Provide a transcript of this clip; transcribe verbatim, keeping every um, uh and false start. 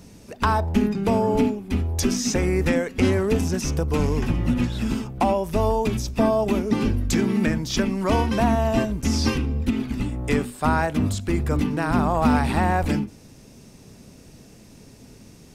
I'd be bold to say they're irresistible, although it's forward to mention romance. If I don't speak 'em now, I haven't